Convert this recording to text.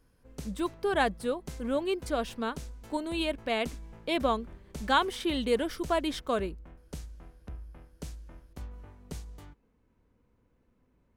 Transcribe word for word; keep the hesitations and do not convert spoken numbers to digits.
যুক্তরাজ্য রঙিন চশমা, কনুইয়ের প্যাড এবং গাম শিল্ডেরও সুপারিশ করে।